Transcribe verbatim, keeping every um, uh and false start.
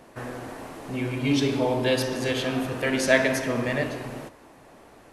You usually hold this position for thirty seconds to a minute.